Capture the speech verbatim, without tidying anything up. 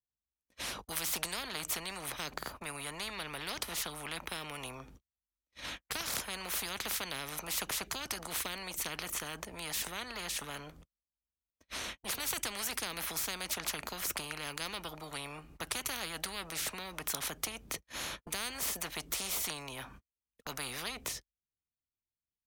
ובסגנון ליצנים מובהק, מאוינים מלמלות ושרבולי פעמונים. כך הן מופיעות לפניו, משקשקות את גופן מצד לצד, מישבן לישבן. נכנסת המוזיקה המפורסמת של צ'ייקובסקי לאגם הברבורים, בקטע הידוע בשמו בצרפתית דאנס דה פטי סיניה, או בעברית